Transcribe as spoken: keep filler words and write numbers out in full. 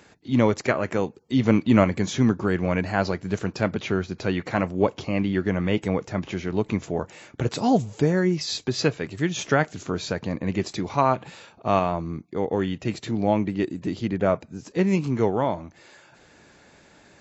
you know, it's got like a, even, you know, on a consumer grade one, it has like the different temperatures to tell you kind of what candy you're going to make and what temperatures you're looking for. But it's all very specific. If you're distracted for a second and it gets too hot, um, or, or it takes too long to get to heat it up, anything can go wrong.